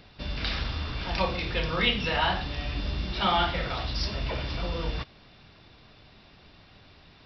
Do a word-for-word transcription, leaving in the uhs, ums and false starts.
I hope you can read that. Uh, here, I'll just make it a little